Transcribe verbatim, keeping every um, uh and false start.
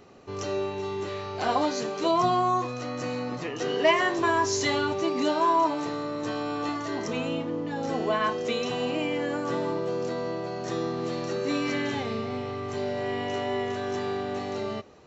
I was a fool to let myself to go, even though I feel the end.